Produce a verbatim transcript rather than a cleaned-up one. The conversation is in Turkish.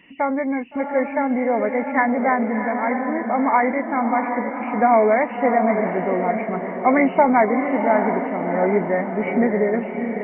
İnsanların arasında karışan biri olarak kendi bendinden ayrılmayıp ama ayrıyeten başka bir kişi daha olarak Şeleme gibi dolaşmak. Ama insanlar beni Kübra gibi tanıyor, yüze, düşünebiliriz.